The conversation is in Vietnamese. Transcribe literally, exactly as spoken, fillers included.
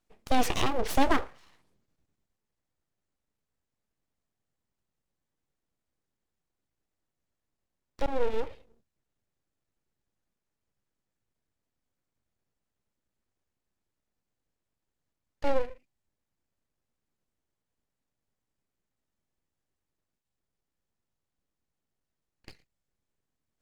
chia sẻ một số ạ. Ừ. Ừ.